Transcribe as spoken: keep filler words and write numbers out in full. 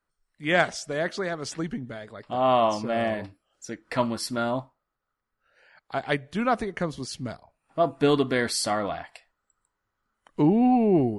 Yes, they actually have a sleeping bag like that. Oh, so, man. Does it come with smell? I, I do not think it comes with smell. How about Build-A-Bear Sarlacc? Ooh,